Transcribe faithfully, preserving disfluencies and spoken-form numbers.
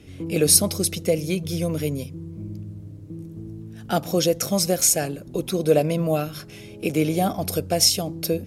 et le centre hospitalier Guillaume Régnier. Un projet transversal autour de la mémoire et des liens entre patientes